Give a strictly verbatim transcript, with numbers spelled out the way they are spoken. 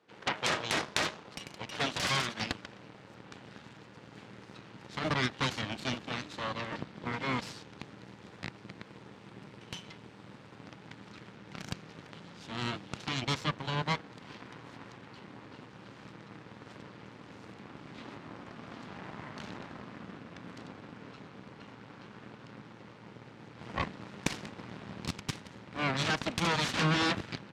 We have to do it.